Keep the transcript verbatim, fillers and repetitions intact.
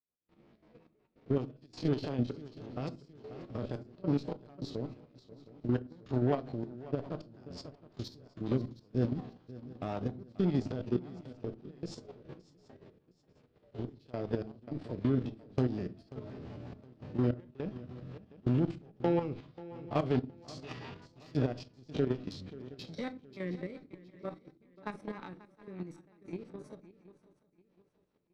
Sio chanjo katika msokazo uwezo wako yapata kusimulia then uh, the thing is that it is which are the for building toilet. We are there. We look for all avenues that toilet is built.